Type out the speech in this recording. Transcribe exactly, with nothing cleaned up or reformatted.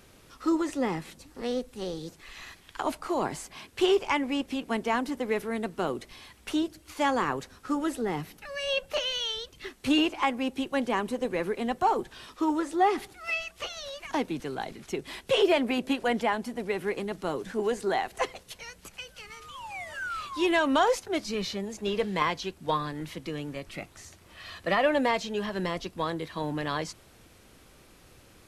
Who was left? Repeat. Of course. Pete and Repeat went down to the river in a boat. Pete fell out. Who was left? Repeat. Pete and Repeat went down to the river in a boat. Who was left? Repeat. I'd be delighted to. Pete and Repeat went down to the river in a boat. Who was left? I can't take it anymore. You know, most magicians need a magic wand for doing their tricks. But I don't imagine you have a magic wand at home, and I...